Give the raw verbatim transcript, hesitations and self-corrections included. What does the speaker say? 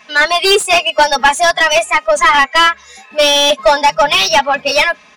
Mamá me dice que cuando pase otra vez esas cosas acá, me esconda con ella, porque ella no